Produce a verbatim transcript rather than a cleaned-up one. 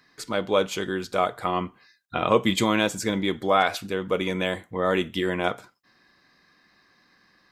my blood sugars dot com. I uh, hope you join us. It's going to be a blast with everybody in there. We're already gearing up.